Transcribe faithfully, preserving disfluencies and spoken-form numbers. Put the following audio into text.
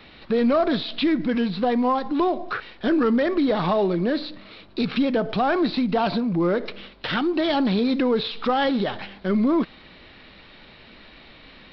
They're not as stupid as they might look. And remember, Your Holiness, if your diplomacy doesn't work, come down here to Australia and we'll